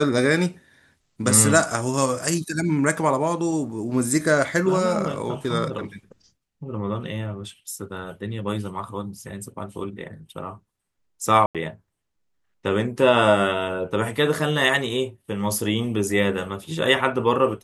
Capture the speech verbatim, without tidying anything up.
الاغاني. بس امم. لا، هو اي كلام راكب على بعضه ومزيكا لا لا لا، حلوه بتاع وكده محمد رمضان. تمام. محمد رمضان ايه يا باشا؟ بس ده الدنيا بايظه معاه خالص يعني، صباح الفل يعني بصراحه. صعب يعني. طب انت، طب احنا كده دخلنا يعني ايه في المصريين بزياده، ما فيش اي حد بره